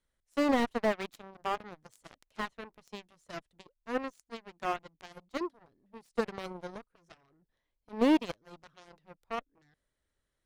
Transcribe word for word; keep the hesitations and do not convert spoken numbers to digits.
Soon after their reaching the bottom of the set, Catherine perceived herself to be earnestly regarded by a gentleman who stood among the lookers-on, immediately behind her partner.